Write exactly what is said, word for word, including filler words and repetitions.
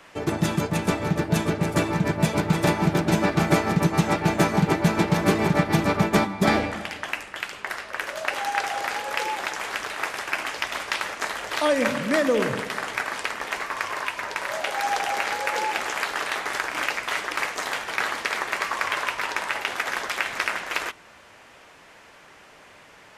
Ay, Melo.